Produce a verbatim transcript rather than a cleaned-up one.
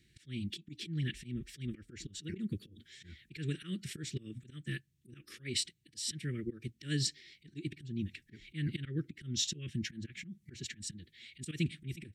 flame, keep rekindling that flame of, flame of our first love so that we don't go cold. Yeah. Because without the first love, without that, without Christ at the center of our work, it does, it, it becomes anemic. Yep. And, and our work becomes so often transactional versus transcendent. And so I think when you think of